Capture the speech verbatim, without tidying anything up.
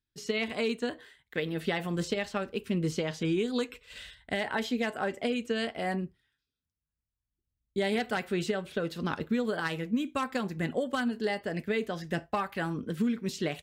dessert eten. Ik weet niet of jij van desserts houdt. Ik vind desserts heerlijk. Uh, als je gaat uit eten en ja, je hebt eigenlijk voor jezelf besloten van nou, ik wil dat eigenlijk niet pakken, want ik ben op aan het letten en ik weet als ik dat pak, dan voel ik me slecht.